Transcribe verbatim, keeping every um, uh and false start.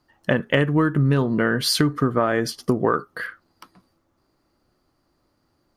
and Edward Milner supervised the work.